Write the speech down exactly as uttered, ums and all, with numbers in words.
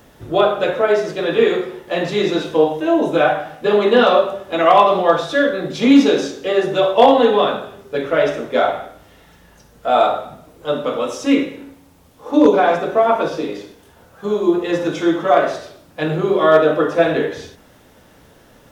what the Christ is going to do, and Jesus fulfills that, then we know and are all the more certain Jesus is the only one, the Christ of God. Uh, but let's see. Who has the prophecies? Who is the true Christ? And who are the pretenders?